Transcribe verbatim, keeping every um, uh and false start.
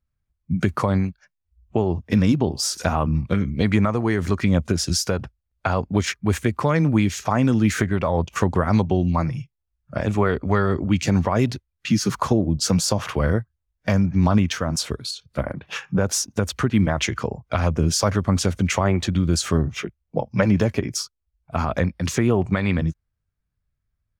Bitcoin, well, enables. Um, maybe another way of looking at this is that uh, with, with Bitcoin, we've finally figured out programmable money, right? Where, where we can write a piece of code, some software, and money transfers. Right? That's, that's pretty magical. Uh, the cypherpunks have been trying to do this for, for well, many decades, uh, and, and failed many, many